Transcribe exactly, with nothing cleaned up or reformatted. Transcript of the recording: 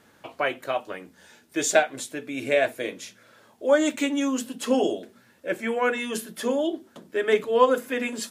bike coupling. This happens to be half inch. Or you can use the tool. If you want to use the tool, they make all the fittings